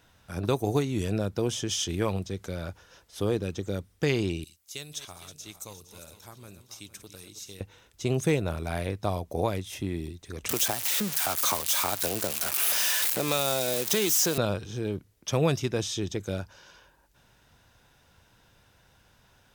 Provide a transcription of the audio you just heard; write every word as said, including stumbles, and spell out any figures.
很多国会议员呢都是使用这个所谓的这个被监察机构的他们提出的一些经费呢，来到国外去这个出差啊、考察等等的。那么这一次呢，是成问题的是这个